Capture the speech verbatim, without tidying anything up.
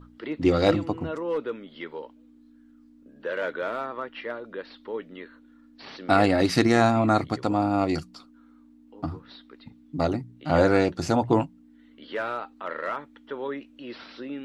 пред всем народом его. Дорога в очах Господних смерть. Ah, y ahí sería una respuesta más abierta. Ah, ¿vale? A ver, empecemos con... Я раб твой и сын